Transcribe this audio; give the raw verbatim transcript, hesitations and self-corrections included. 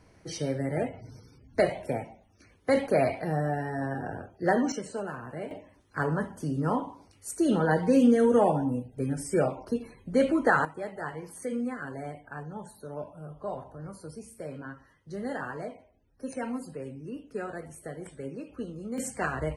ricevere. Perché? Perché eh, la luce solare al mattino stimola dei neuroni dei nostri occhi deputati a dare il segnale al nostro eh, corpo, al nostro sistema generale che siamo svegli, che è ora di stare svegli e quindi innescare